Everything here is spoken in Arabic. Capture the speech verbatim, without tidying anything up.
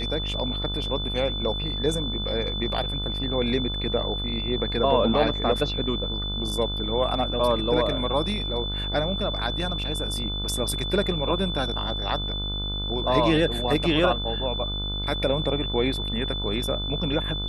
احتجتش أو ما خدتش رد فعل، لو في لازم بيبقى بيبقى عارف أنت في اللي هو الlimit كده أو في هيبة كده اه برضه اللي هو ما معاك، اللي هو تتعداش حدودك. بالضبط، اللي هو أنا لو اه اللي سكت لك هو المرة دي، لو أنا ممكن أبقى أعديها، أنا مش عايز أذيك، بس لو سكت لك المرة دي أنت هتت- هتتعدى، وهيجي اه غير هيجي وهتاخد على غيرك. الموضوع بقى. حتى لو أنت راجل كويس وفي نيتك كويسة، ممكن يجي حد